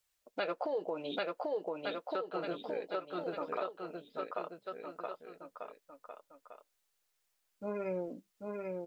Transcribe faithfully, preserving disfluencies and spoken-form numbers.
なんか交互に、なんか交互に、なんか交互に、ちょっとずつ、ちょっとずつ、ちょっとずつ、ちょっとずつ、なんか、なんか、なんか、うん、うん。